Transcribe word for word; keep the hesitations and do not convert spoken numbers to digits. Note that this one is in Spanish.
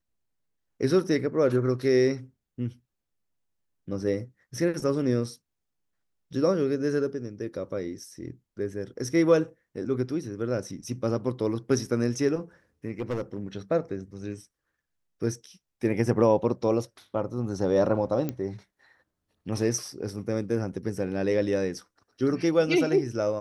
Eso lo tiene que probar, yo creo que, mm, no sé, es que en Estados Unidos, yo, no, yo creo que debe ser dependiente de cada país, sí, debe ser. Es que igual, eh, lo que tú dices, ¿verdad? Si, si pasa por todos los, pues si está en el cielo, tiene que pasar por muchas partes, entonces, pues qui- tiene que ser probado por todas las partes donde se vea remotamente. No sé, es, es un tema interesante pensar en la legalidad de eso. Yo creo que igual no está legislado